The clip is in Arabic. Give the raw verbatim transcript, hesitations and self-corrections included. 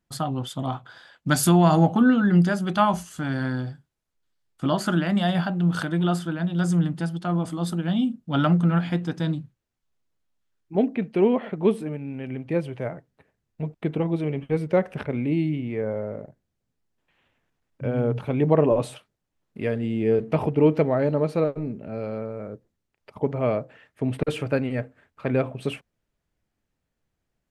صعبة بصراحة. بس هو هو كله الامتياز بتاعه في في القصر العيني. أي حد من خريج القصر العيني لازم الامتياز بتاعه يبقى في القصر العيني، ولا ممكن نروح حتة تاني؟ ممكن تروح جزء من الامتياز بتاعك، ممكن تروح جزء من الامتياز بتاعك تخليه آه، آه، تخليه بره القصر. يعني آه، تاخد روتة معينة مثلا، آه، تاخدها في مستشفى تانية، تخليها في مستشفى